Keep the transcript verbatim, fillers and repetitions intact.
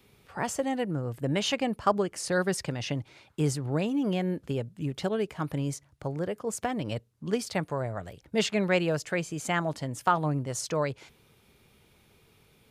Precedented move. The Michigan Public Service Commission is reining in the utility company's political spending, at least temporarily. Michigan Radio's Tracy Samilton's following this story.